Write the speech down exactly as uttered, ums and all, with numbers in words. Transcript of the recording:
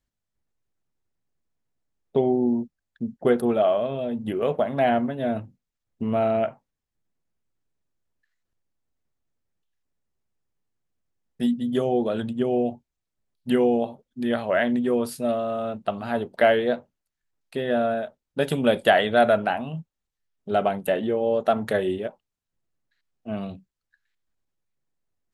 Tôi quê tôi là ở giữa Quảng Nam đó nha. Mà đi đi vô, gọi là đi vô, vô đi Hội An, đi vô ờ, tầm hai chục cây á. Cái ờ, nói chung là chạy ra Đà Nẵng là bằng chạy vô Tam Kỳ á. Ừ.